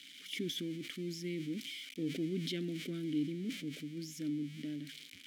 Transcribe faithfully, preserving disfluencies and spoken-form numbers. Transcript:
kukyusa obutuuze bwe okubuggya mu ggwanga erimu okubuzza mu ddala.